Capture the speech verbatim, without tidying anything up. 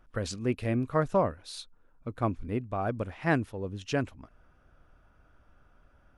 Presently came Cartharis, accompanied by but a handful of his gentlemen.